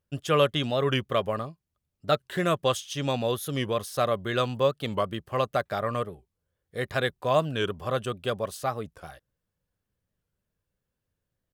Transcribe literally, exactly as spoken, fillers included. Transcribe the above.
ଅଞ୍ଚଳଟି ମରୁଡ଼ି ପ୍ରବଣ, ଦକ୍ଷିଣ-ପଶ୍ଚିମ ମୌସୁମୀ ବର୍ଷାର ବିଳମ୍ବ କିମ୍ବା ବିଫଳତା କାରଣରୁ ଏଠାରେ କମ୍ ନିର୍ଭରଯୋଗ୍ୟ ବର୍ଷା ହୋଇଥାଏ ।